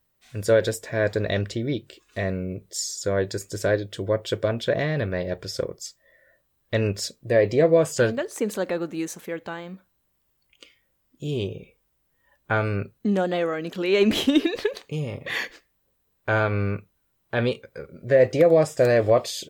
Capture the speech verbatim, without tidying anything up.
And so I just had an empty week. And so I just decided to watch a bunch of anime episodes. And the idea was that... That seems like a good use of your time. Yeah. Um, Non-ironically, I mean. Yeah. Um, I mean, the idea was that I watch